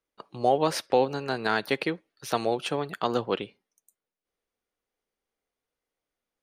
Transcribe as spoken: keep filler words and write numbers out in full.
Мова сповнена натяків, замовчувань, алегорій